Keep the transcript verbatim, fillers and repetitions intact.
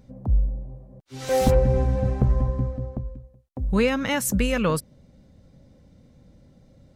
O M S Belos